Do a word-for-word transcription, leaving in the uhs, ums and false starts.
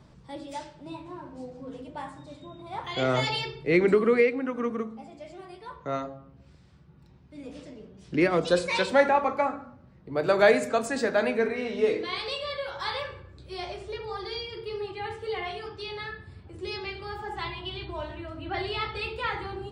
घोड़े के पास से चश्मा उठाया। एक मिनट रुक रुक एक मिनट रुक रुक रुक ऐसे चश्मा देखा। हाँ लेके चली लिया और चश, चश्मा ही था पक्का। मतलब गाइस कब से शैतानी कर रही है ये। मैं नहीं कर रही हूँ, अरे इसलिए बोल रही हूँ कि मीडियावर्स की लड़ाई होती है ना, इसलिए मेरे को फंसाने के लिए बोल रही होगी। भले आप देख के आ जाओ।